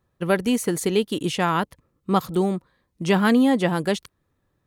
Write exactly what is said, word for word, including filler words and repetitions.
وردی سلسلے کی اشاعت مخدوم جہانیاں جہاں گشت